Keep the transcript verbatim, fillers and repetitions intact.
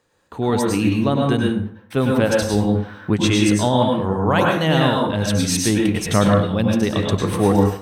Of course, the London Film Festival, which is on right now as we speak. It started on Wednesday, October fourth.